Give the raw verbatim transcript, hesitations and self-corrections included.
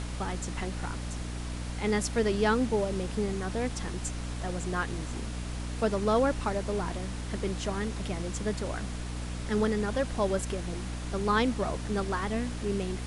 applied to Pencroft. And as for the young boy making another attempt, that was not easy, for the lower part of the ladder had been drawn again into the door, and when another pull was given, the line broke and the ladder remained